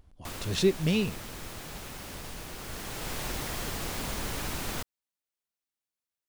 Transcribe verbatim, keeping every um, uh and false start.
What does it mean?